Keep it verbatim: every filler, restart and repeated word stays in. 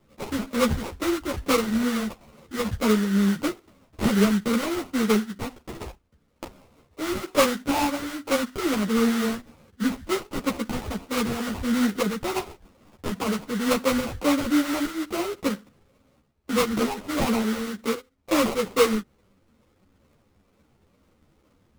Sus resistencias perenninas y experimentos habían permanecido intactas. Él encontraba un continuo dueño, dispuesto a que su pasajero la más limpia de todas, que parecería conocer de un momento a otro. Desgraciadamente, ese es él.